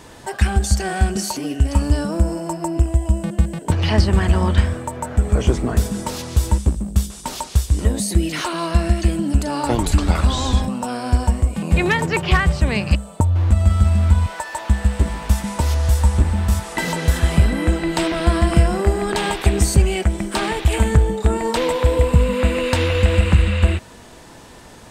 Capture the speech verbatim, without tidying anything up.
I can't stand to sleep alone. A pleasure, my lord. Pleasure's mine. No sweetheart in the dark. Thanks, Klaus. You meant to catch me.